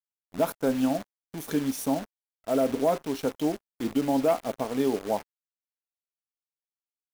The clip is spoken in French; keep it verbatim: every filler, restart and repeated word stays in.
D'Artagnan, tout frémissant, alla droit au château et demanda à parler au roi.